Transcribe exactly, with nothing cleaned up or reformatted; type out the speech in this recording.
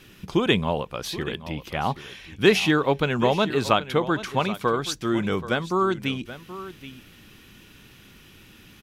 including all of us here at Decal. This year, open enrollment is October twenty-first through November the